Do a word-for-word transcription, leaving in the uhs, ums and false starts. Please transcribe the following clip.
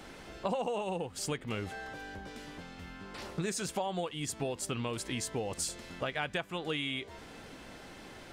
Oh, slick move. This is far more esports than most esports. Like, I definitely...